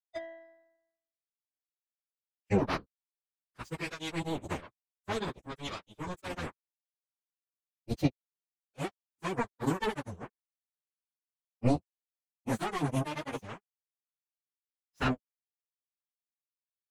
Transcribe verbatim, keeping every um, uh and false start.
貸してくれた ディーブイディー にて、最後の結末には意表をつかれたよ。いち、え、最後、何も食べちゃったの？ に、予想外の展開だったでしょ？さん、